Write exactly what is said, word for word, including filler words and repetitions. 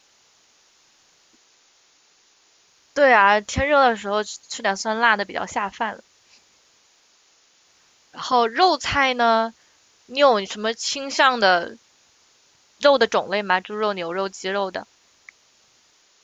对啊，天热的时候吃吃点酸辣的比较下饭。然后肉菜呢，你有什么倾向的肉的种类吗？猪肉、牛肉、鸡肉的？